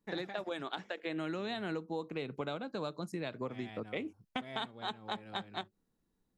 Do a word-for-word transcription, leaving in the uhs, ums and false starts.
Atleta, bueno, hasta que no lo vea no lo puedo creer. Por ahora te voy a considerar gordito, ¿ok? Bueno, bueno, bueno, bueno, bueno.